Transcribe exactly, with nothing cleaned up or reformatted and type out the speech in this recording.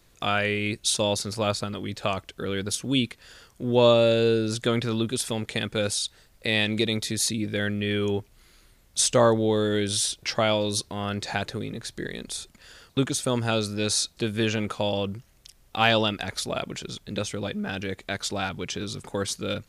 I saw since last time that we talked earlier this week was going to the Lucasfilm campus and getting to see their new Star Wars Trials on Tatooine experience. Lucasfilm has this division called I L M X Lab, which is Industrial Light and Magic, X Lab, which is, of course, the